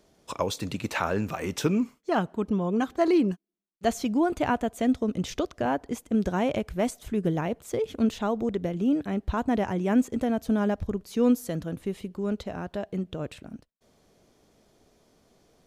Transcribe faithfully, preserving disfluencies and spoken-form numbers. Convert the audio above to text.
aus den digitalen Weiten. Ja, guten Morgen nach Berlin. Das Figurentheaterzentrum in Stuttgart ist im Dreieck Westflügel Leipzig und Schaubude Berlin ein Partner der Allianz Internationaler Produktionszentren für Figurentheater in Deutschland.